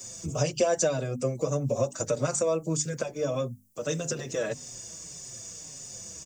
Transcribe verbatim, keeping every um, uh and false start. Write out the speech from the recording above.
भाई क्या चाह रहे हो? तुमको हम बहुत खतरनाक सवाल पूछ लें ताकि और पता ही ना चले क्या है।